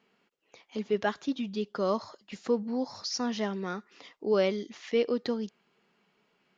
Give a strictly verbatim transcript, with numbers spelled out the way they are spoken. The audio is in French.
Elle fait partie du décor du faubourg Saint-Germain où elle fait autorité.